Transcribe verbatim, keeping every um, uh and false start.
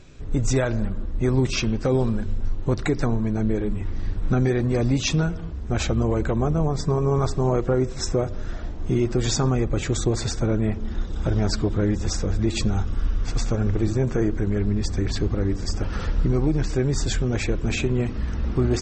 идеальным и лучшим, эталонным. Вот к этому мы намерены. Намерен я лично, наша новая команда, у нас новое правительство. И то же самое я почувствовал со стороны армянского правительства, лично со стороны президента и премьер-министра и всего правительства. И мы будем стремиться, чтобы наши отношения вывести